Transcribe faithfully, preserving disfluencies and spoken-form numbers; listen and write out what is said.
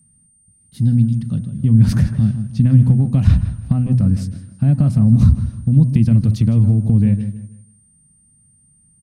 ちなみにって書いてある。読みますか、はい、ちなみにここからファンレターです。早川さん思っていたのと違う方向で